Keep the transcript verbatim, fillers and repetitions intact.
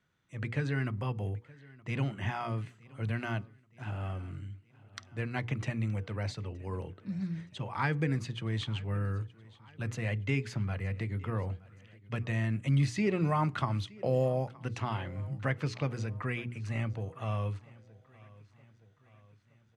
And because they're in a bubble, they don't have, or they're not, um, they're not contending with the rest of the world. Mm-hmm. So I've been in situations where, let's say I dig somebody, I dig a girl, but then, and you see it in rom-coms all the time. Breakfast Club is a great example of